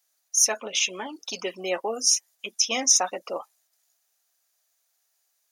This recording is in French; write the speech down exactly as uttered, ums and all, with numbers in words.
Sur le chemin qui devenait rose, Étienne s'arrêta.